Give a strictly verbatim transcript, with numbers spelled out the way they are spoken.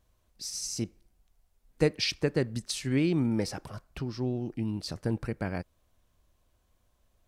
c'est peut-être, je suis peut-être habitué, mais ça prend toujours une certaine préparation.